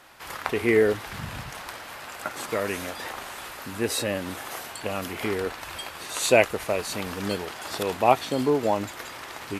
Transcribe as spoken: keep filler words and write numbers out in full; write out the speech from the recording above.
to here, starting at this end down to here, sacrificing the middle. So box number one, we